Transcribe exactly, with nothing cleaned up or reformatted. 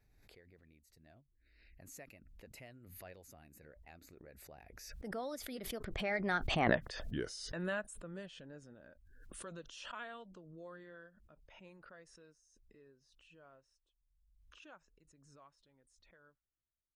caregiver needs to know. And second, the ten vital signs that are absolute red flags. The goal is for you to feel prepared, not panicked. Yes. And that's the mission, isn't it? For the child, the warrior, a pain crisis is just, just, it's exhausting, it's terrifying.